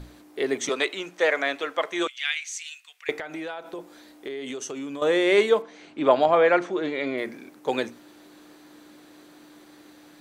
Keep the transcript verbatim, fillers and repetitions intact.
elecciones internas dentro del partido. Ya hay cinco precandidatos, eh, yo soy uno de ellos, y vamos a ver al, en el, con el